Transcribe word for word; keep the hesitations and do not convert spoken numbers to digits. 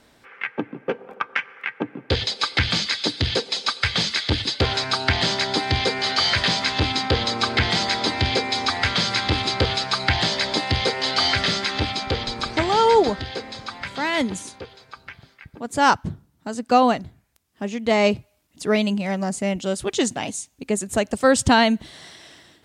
Hello, friends. What's up? How's it going? How's your day? It's raining here in Los Angeles, which is nice because it's like the first time